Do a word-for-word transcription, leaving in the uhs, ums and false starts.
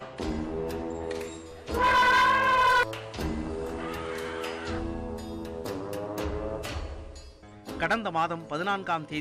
கடந்த மாதம் பதினான்காம் தேதி